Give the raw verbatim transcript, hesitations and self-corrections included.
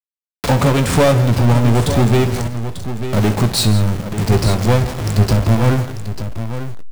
Encore une fois, nous pouvons nous retrouver à l'écoute de ta voix, de ta parole, de ta parole.